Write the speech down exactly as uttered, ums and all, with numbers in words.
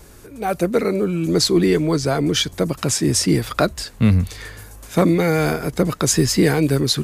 نعتبر أن المسؤولية موزعة، مش الطبقة السياسية فقط. ثم الطبقة السياسية عندها مسؤولية